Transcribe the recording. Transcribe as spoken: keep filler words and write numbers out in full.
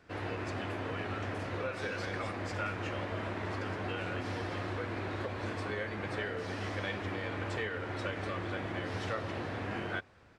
It's good for you, man. Well, that's it, it's a current stand shot. It's nothing to do anything. But composites are the only material that you can engineer the material at the same time as engineering the structure.